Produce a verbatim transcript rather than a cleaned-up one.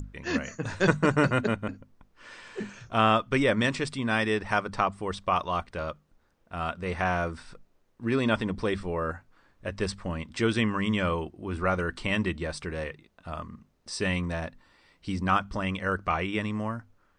right. uh, but yeah, Manchester United have a top four spot locked up. Uh, they have really nothing to play for at this point. Jose Mourinho was rather candid yesterday, um, saying that he's not playing Eric Bailly anymore.